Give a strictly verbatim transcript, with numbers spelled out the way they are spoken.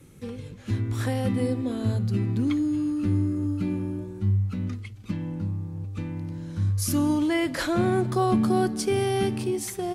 Près de ma doudou, sous les grands cocotiers qui se